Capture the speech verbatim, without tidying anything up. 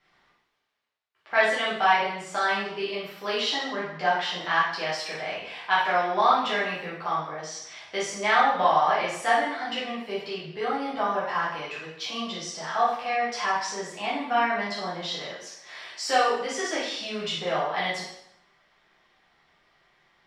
President Biden signed the Inflation Reduction Act yesterday after a long journey through Congress. This now law is a seven hundred fifty billion dollars package with changes to healthcare, taxes, and environmental initiatives. So this is a huge bill, and it's